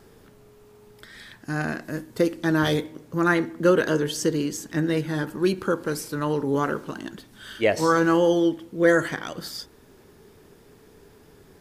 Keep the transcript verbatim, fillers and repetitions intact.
Uh, take and I when I go to other cities and they have repurposed an old water plant, yes, or an old warehouse,